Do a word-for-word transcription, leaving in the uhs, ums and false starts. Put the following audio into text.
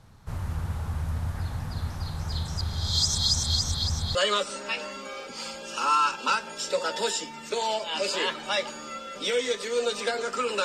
なります。はい。さあ、マッチとかトシ、どうトシ。はい。いよいよ自分の時間が来るんだ。